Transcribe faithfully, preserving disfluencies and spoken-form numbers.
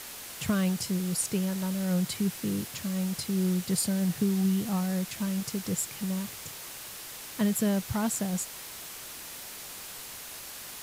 trying to stand on our own two feet, trying to discern who we are, trying to disconnect. And it's a process.